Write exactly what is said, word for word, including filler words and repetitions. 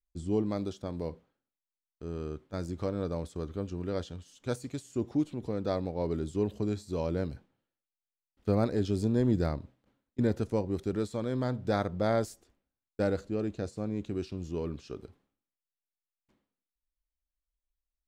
زول من داشتم با نزدیکان این آدم صحبت میکنم، جمله قشنگ، کسی که سکوت میکنه در مقابل ظلم خودش ظالمه و من اجازه نمیدم این اتفاق بیفته. رسانه من در بست در اختیار کسانیه که بهشون ظلم شده.